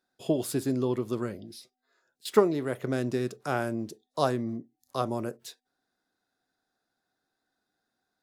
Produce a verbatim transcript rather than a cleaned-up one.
horses in Lord of the Rings. Strongly recommended, and I'm I'm on it.